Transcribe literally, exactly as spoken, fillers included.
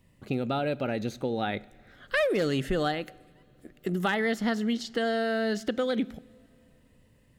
talking about it, but I just go like, I really feel like the virus has reached a stability point.